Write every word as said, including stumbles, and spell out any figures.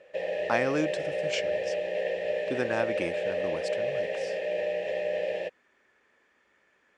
I allude to the fisheries, to the navigation of the Western Lakes.